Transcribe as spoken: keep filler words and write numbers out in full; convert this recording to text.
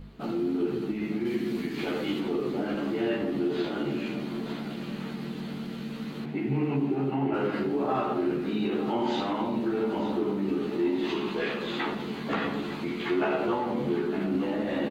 Le début du chapitre vingtième de Saint Jean. Et nous nous donnons la joie de lire ensemble en communauté ce texte, éclatant de lumière.